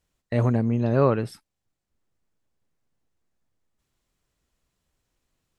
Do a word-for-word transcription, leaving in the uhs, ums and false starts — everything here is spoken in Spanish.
Es una mina de oro eso.